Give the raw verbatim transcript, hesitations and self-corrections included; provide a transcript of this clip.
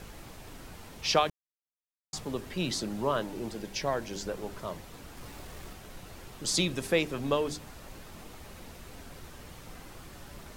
Shod the gospel of peace and run into the charges that will come. Receive the faith of Moses.